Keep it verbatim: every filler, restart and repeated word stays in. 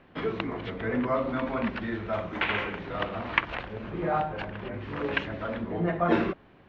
Eu sim, eu quero ir embora comer um pão de queijo da bicoca de casa lá. Obrigado. Tentar de novo.